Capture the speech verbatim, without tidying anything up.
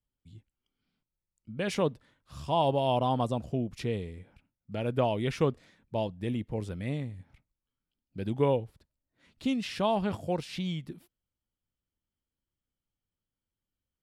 بشد خواب آرام از آن خوب چهر، بر دایه شد با دلی پر ز مهر. بدو گفت کین شاه خورشید